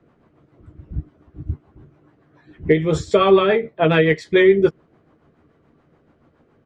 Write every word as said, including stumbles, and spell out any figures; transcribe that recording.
It was starlight, and I explained the